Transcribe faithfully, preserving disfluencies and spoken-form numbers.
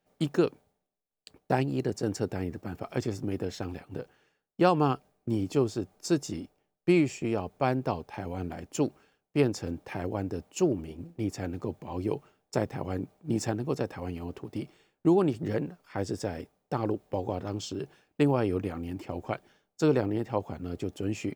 一个单一的政策、单一的办法，而且是没得商量的。要么你就是自己必须要搬到台湾来住，变成台湾的住民，你才能够保有在台湾，你才能够在台湾拥有土地。如果你人还是在大陆，包括当时另外有两年条款，这个两年条款呢，就准许